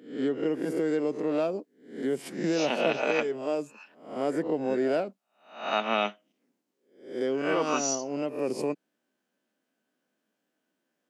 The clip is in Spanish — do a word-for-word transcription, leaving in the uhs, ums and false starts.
Yo creo que estoy del otro lado. Yo estoy de la parte más, más de comodidad. Ajá. De una, pues, una persona